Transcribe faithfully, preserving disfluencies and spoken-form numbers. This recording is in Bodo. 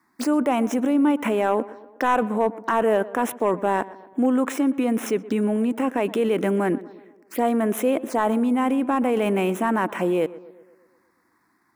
जिगुजौ दाइनजिब्रै मायथाइयाव कार्पभ आरो कास्परभआ मुलुग चेम्पियनशिप बिमुंनि थाखाय गेलेदोंमोन, जाय मोनसे जारिमिनारि बादायलायनाय जाना थायो।